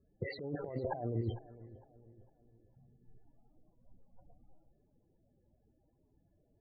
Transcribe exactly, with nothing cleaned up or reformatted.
same for the family.